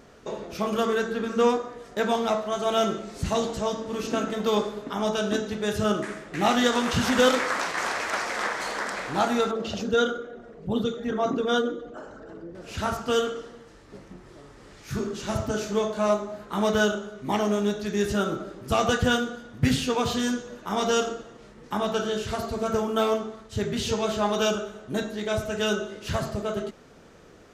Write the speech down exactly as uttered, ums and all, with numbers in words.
সংগ্রামী নেতৃবৃন্দ এবং আপনারা জানেন সাউথ সাউথ পুরস্কার কিন্তু আমাদের নেত্রী পেয়েছেন নারী এবং শিশুদের নারী এবং শিশুদের প্রযুক্তির মাধ্যমে স্বাস্থ্যের স্বাস্থ্যের সুরক্ষা আমাদের মাননীয় নেত্রী দিয়েছেন, যা দেখেন বিশ্ববাসী আমাদের আমাদের যে স্বাস্থ্য খাতে উন্নয়ন, সেই বিশ্ববাসী আমাদের নেত্রীর কাছ থেকে স্বাস্থ্য খাতে